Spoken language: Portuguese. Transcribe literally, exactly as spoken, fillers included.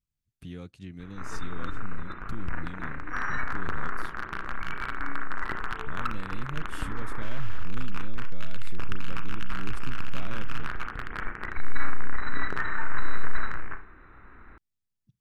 Pior que de melancia eu acho muito ruim, mano. Muito hot. Ah, não é nem hot chill, acho que é ruim mesmo, cara. Tipo, o bagulho de gosto paia, pô.